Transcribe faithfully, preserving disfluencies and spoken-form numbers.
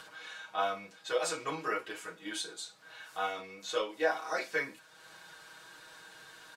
Um, so it has a number of different uses. Um, so yeah, I think